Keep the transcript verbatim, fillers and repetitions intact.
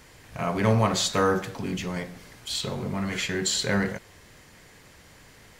Uh, we don't want to starve the glue joint, so we want to make sure it's